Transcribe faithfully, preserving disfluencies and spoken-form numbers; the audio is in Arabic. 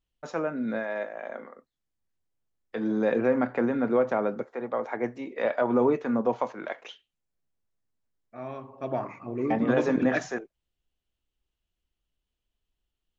مثلا آه، ال- زي ما اتكلمنا دلوقتي على البكتيريا بقى والحاجات دي، آه، أولوية النظافة في الأكل. اه طبعا، اولويه يعني النظافه لازم في الاكل. نغسل